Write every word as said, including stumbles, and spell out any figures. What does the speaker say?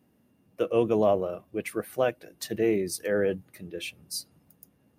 the Ogallala, which reflect today's arid conditions.